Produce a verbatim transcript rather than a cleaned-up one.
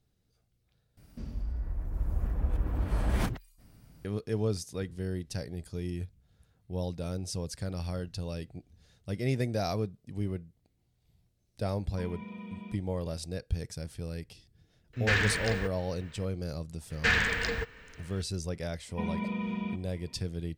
It it was like very technically well done, so it's kind of hard to like like anything that I would we would downplay would be more or less nitpicks, I feel like, or just overall enjoyment of the film versus like actual like negativity